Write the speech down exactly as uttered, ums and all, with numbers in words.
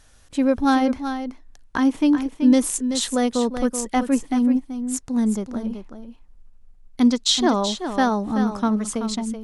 She replied, I think, I think Miss Schlegel puts everything, everything splendidly. splendidly. And a chill, and a chill fell, fell on the conversation.